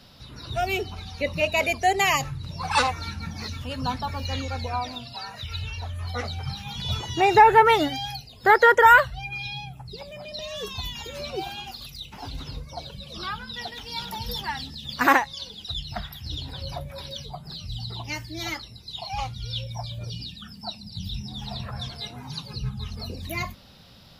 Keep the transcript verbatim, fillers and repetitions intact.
Kami, cute kay ka dito nat. Kaya manta pag kamera buang. May daw kami. Tra tra tra. Namang ganda yang naihan. Ah. Nyat nyat. Nyat.